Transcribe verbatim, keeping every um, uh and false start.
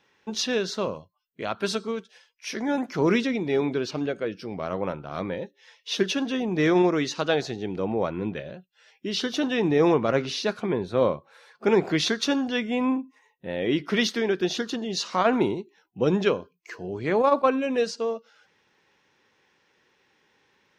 전체에서 앞에서 그 중요한 교리적인 내용들을 삼 장까지 쭉 말하고 난 다음에 실천적인 내용으로 이 사 장에서 지금 넘어왔는데 이 실천적인 내용을 말하기 시작하면서 그는 그 실천적인 이 그리스도인의 어떤 실천적인 삶이 먼저 교회와 관련해서